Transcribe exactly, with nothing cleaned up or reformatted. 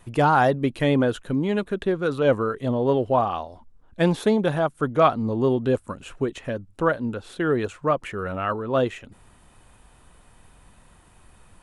The guide became as communicative as ever in a little while, and seemed to have forgotten the little difference which had threatened a serious rupture in our relation.